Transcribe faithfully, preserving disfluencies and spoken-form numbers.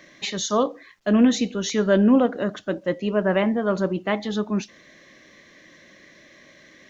sol en una situació de nul·la expectativa de venda dels habitatges a construir.